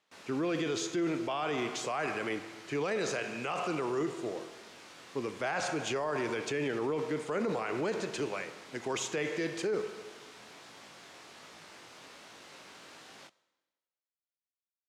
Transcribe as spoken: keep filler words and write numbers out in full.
to really get a student body excited. I mean, Tulane has had nothing to root for for the vast majority of their tenure, and a real good friend of mine went to Tulane. And of course, Stake did too.